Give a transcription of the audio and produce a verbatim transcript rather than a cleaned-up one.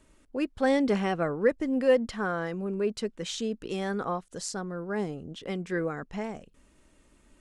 We planned to have a rippin' good time when we took the sheep in off the summer range and drew our pay.